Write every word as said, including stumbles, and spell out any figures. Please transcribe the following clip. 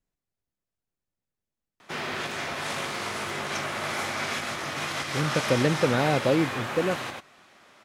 وانت اتكلمت معاها طيب قلت لك؟